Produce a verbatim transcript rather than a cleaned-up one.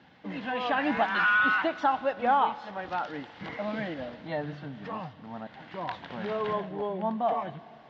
These very shiny buttons. It sticks halfway up your arse. My battery. Oh, really? Yeah, this one's the one I... Whoa, whoa, whoa. One bar.